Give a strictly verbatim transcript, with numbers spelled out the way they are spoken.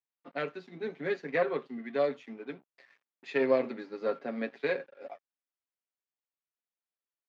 Ertesi gün dedim ki Veysel gel bakayım bir daha ölçeyim dedim. Şey vardı bizde zaten metre.